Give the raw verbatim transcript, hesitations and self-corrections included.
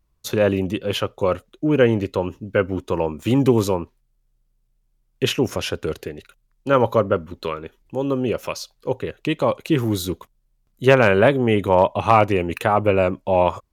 hogy elindít, és akkor újraindítom, bebootolom Windowson, és lófasz se történik. Nem akar bebootolni. Mondom, mi a fasz? Oké, okay, kihúzzuk. Jelenleg még a, a há dé em i kábelem a